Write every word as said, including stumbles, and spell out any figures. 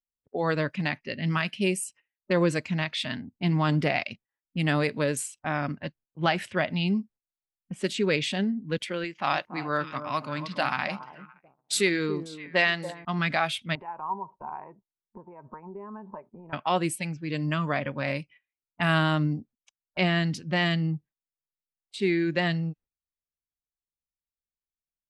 or they're connected. In my case, there was a connection in one day. You know, it was um, a life-threatening situation, literally thought we were all going to die, to then, oh my gosh, my dad almost died. Does he have brain damage? Like, you know, all these things we didn't know right away. Um, and then to then